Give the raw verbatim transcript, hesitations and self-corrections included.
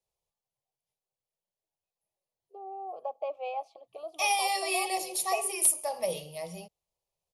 do, da T V assistindo aquilo. Eu e ele, a gente faz isso também. A gente